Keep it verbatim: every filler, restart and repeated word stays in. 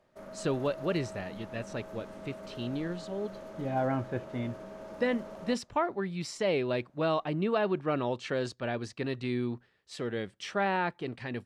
So what what is that? That's like, what, fifteen years old? Yeah, around fifteen. Then this part where you say, like, well, I knew I would run ultras, but I was going to do sort of track and kind of